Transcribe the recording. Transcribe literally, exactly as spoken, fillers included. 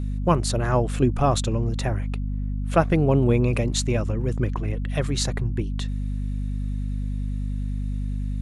Once an owl flew past along the terrace, flapping one wing against the other rhythmically at every second beat.